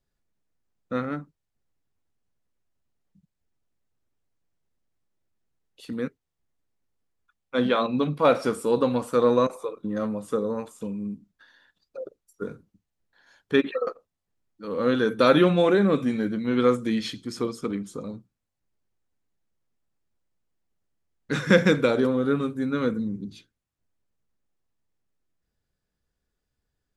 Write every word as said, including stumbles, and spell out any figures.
Hı hı. Kimin? Ha, yandım parçası. O da Mazhar Alanso'nun ya. Mazhar Alanso'nun. Peki öyle. Dario Moreno dinledin mi? Biraz değişik bir soru sorayım sana. Dario Moreno dinlemedim mi hiç?